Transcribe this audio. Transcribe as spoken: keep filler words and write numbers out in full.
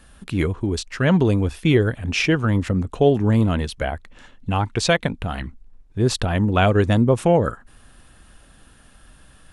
Pinocchio, who was trembling with fear and shivering from the cold rain on his back, knocked a second time, this time louder than before.